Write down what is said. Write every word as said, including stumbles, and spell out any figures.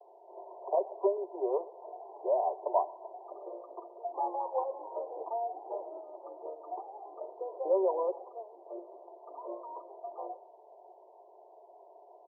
Touch screen here. Yeah, come on. There you look.